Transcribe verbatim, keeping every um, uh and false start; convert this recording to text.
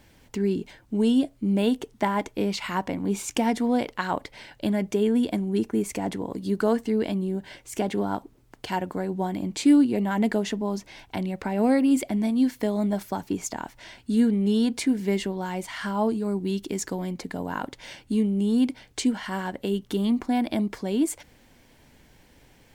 Three, we make that ish happen. We schedule it out in a daily and weekly schedule. You go through and you schedule out category one and two, your non-negotiables and your priorities, and then you fill in the fluffy stuff. You need to visualize how your week is going to go out. You need to have a game plan in place